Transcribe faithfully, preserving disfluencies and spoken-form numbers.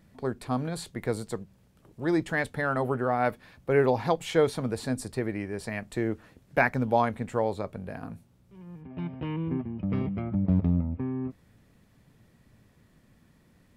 tumness because it's a really transparent overdrive, but it'll help show some of the sensitivity of this amp too, back in the volume controls up and down.